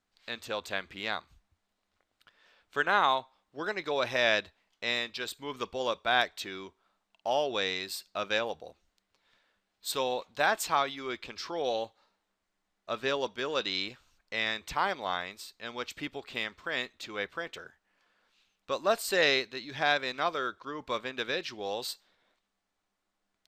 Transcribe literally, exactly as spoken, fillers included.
until ten P M For now, we're going to go ahead and just move the bullet back to always available. So that's how you would control availability and timelines in which people can print to a printer. But let's say that you have another group of individuals